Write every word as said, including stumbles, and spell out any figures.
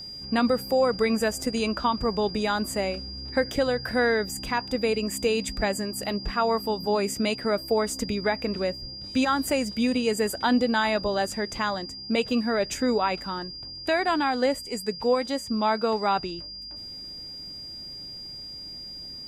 Number four brings us to the incomparable Beyoncé. Her killer curves, captivating stage presence, and powerful voice make her a force to be reckoned with. Beyoncé's beauty is as undeniable as her talent, making her a true icon. Third on our list is the gorgeous Margot Robbie.